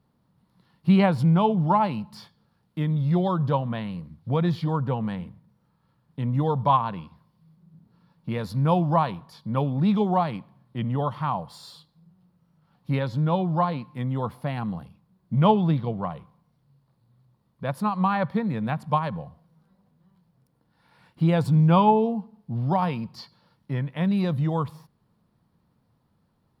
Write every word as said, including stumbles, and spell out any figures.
He has no right in your domain. What is your domain? In your body. He has no right, no legal right in your house. He has no right in your family. No legal right. That's not my opinion, that's Bible. He has no right in any of your